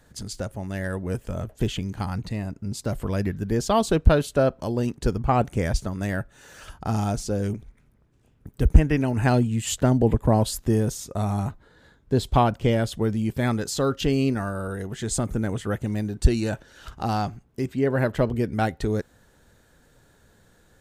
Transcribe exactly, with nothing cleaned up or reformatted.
and stuff on there with uh, fishing content and stuff related to this. I also post up a link to the podcast on there. Uh, so depending on how you stumbled across this, uh, this podcast, whether you found it searching or it was just something that was recommended to you, uh, if you ever have trouble getting back to it,